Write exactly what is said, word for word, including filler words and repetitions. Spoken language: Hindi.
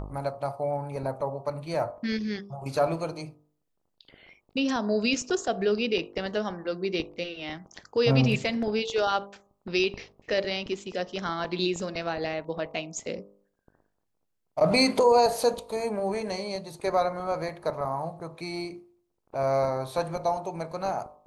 मैंने अपना फोन या लैपटॉप ओपन किया, हम्म हम्म। मूवी चालू कर दी। नहीं हाँ, मूवीज तो सब लोग ही देखते हैं, मतलब हम लोग भी देखते ही हैं। कोई अभी हम्म। रिसेंट मूवी जो आप वेट कर रहे हैं किसी का कि हाँ रिलीज होने वाला है बहुत टाइम से? अभी तो ऐसा कोई मूवी नहीं है जिसके बारे में मैं वेट कर रहा हूँ, क्योंकि अ, सच बताऊं तो मेरे को ना